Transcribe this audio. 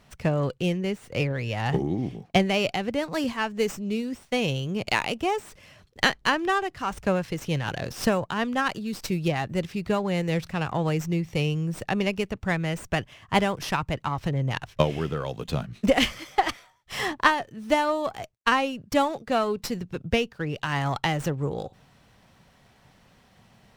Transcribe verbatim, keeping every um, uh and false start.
in this area. Ooh. And they evidently have this new thing. I guess I, I'm not a Costco aficionado, so I'm not used to yet that if you go in, there's kind of always new things. I mean, I get the premise, but I don't shop it often enough. Oh, we're there all the time. uh, though I don't go to the bakery aisle as a rule.